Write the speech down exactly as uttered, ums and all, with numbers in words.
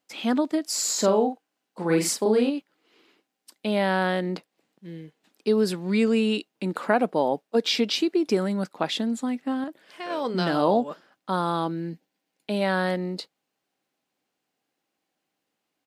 handled it so gracefully, and mm. it was really incredible. But should she be dealing with questions like that? Hell no. No. Um, and